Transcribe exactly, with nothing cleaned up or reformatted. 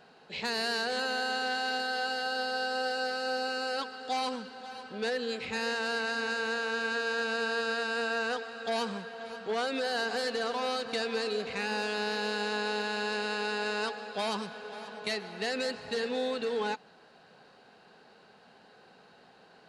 الحاقة ما الحاقة وما أدراك ما الحاقة كذبت ثمود